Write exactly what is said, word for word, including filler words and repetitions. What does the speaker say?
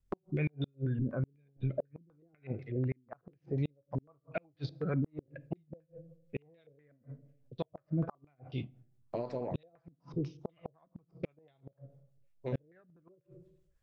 من الأجوبة يعني اللي آخر السنين اتطورت قوي في السعودية جدا هي الرياض. أتوقع سمعت عنها أكيد. اه طبعا. اللي هي عاصمة الصنعة وعاصمة السعودية عامة. الرياض دلوقتي